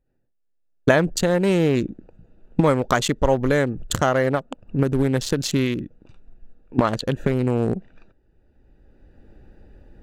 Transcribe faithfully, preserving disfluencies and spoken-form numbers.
العام الثاني المهم وقع شي بروبليم تخارينا ما دويناش حتى لشي ما عرفت ألفين و